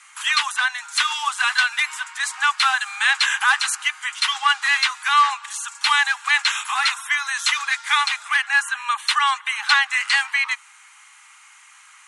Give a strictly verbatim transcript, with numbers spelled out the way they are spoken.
Views on the twos, I don't need to diss nobody, man. I just keep it true, one day you're gone. Disappointed when all you feel is you. They call me greatness in my front, behind the envy, the